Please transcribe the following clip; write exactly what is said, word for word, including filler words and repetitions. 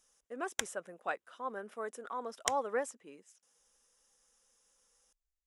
It must be something quite common, for it's in almost all the recipes.